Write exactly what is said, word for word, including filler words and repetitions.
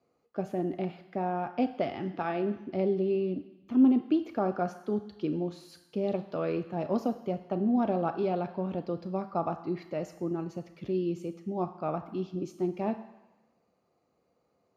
pikkasen ehkä eteenpäin. Eli tämmöinen pitkäaikaistutkimus kertoi tai osoitti, että nuorella iällä kohdatut vakavat yhteiskunnalliset kriisit muokkaavat ihmisten